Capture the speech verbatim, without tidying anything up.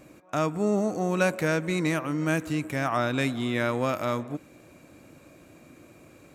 أبوء لك بنعمتك علي وأبوء